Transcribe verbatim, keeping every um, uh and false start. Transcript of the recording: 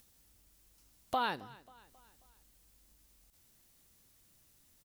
半